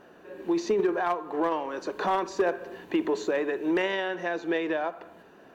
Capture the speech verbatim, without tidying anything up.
we seem to have outgrown. It's a concept, people say, that man has made up.